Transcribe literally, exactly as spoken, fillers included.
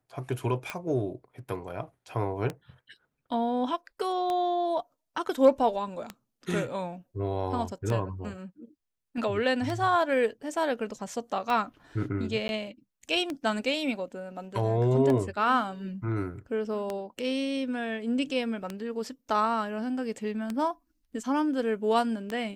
학교 졸업하고 했던 거야? 창업을? 어, 학교, 학교 졸업하고 한 거야. 그, 어, 창업 와, 자체는. 응, 대단하다. 응. 그러니까 음, 원래는 회사를, 회사를 그래도 갔었다가 음, 음. 이게 게임, 나는 게임이거든. 만드는 그 어, 컨텐츠가. 음. 음, 그래서 게임을, 인디게임을 만들고 싶다. 이런 생각이 들면서 이제 사람들을 모았는데